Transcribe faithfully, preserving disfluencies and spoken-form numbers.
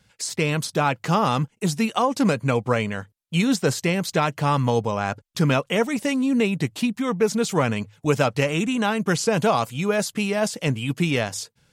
Stamps dot com is the ultimate no-brainer. Use the Stamps dot com mobile app to mail everything you need to keep your business running with up to eighty-nine percent off U S P S and U P S.